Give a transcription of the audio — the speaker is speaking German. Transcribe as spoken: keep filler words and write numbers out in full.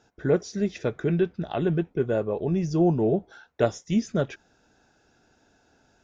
Plötzlich verkündeten alle Mitbewerber unisono, dass dies natürlich